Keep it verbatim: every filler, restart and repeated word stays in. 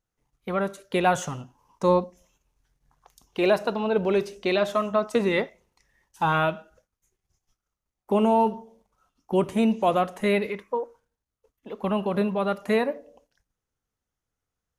এবার হচ্ছে কেলাসন। তো কেলাসটা তোমাদের বলেছি, কেলাসনটা হচ্ছে যে কোনো কঠিন পদার্থের, এটা কোনো কঠিন পদার্থের